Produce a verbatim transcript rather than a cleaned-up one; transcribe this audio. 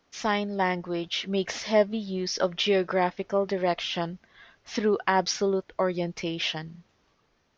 Sign language makes heavy use of geographical direction through absolute orientation.